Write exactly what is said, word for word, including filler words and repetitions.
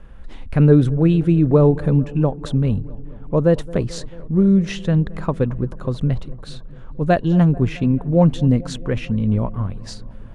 Can those wavy, well-combed locks mean, or that face rouged and covered with cosmetics, or that languishing, wanton expression in your eyes,